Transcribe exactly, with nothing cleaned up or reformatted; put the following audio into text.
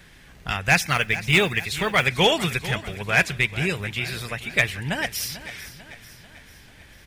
Uh, that's not a big deal, but if you swear by the gold of the temple, well, that's a big deal. And Jesus was like, you guys are nuts.